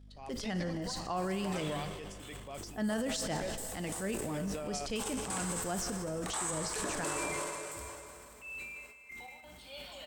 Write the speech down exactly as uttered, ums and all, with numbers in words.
the tenderness already there. Another step, and a great one, was taken on the blessed road she was to travel.